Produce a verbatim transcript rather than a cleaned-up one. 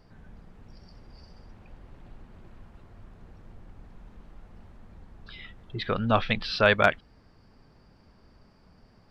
He's got nothing to say back.